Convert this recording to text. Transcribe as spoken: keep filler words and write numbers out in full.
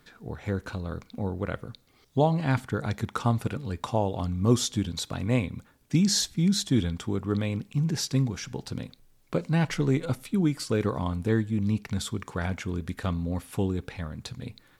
or hair color or whatever. Long after I could confidently call on most students by name, these few students would remain indistinguishable to me. But naturally, a few weeks later on, their uniqueness would gradually become more fully apparent to me,